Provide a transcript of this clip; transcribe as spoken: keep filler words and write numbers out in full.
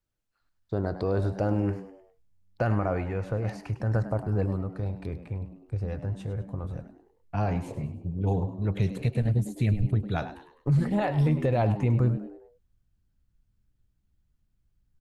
Suena todo eso tan, tan maravilloso. Y es que hay tantas partes del mundo que, que, que, que sería tan chévere conocer. Ay, sí. Lo, lo que hay que tener es tiempo y plata. Literal, tiempo y